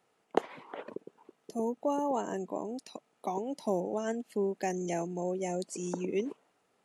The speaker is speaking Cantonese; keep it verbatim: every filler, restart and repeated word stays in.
土瓜灣港島灣附近有無幼稚園？